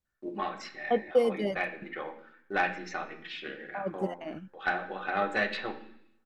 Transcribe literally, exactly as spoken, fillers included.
五毛钱，哦，然后一对对，袋的那种垃圾小零食，然哦后对，我还我还要再趁